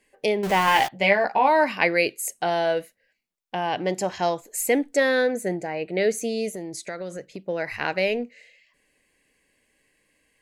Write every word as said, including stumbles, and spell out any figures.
in that there are high rates of uh, mental health symptoms and diagnoses and struggles that people are having.